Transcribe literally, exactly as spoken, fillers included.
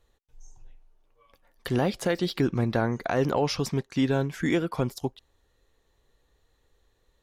Gleichzeitig gilt mein Dank allen Ausschussmitgliedern für ihre konstruktive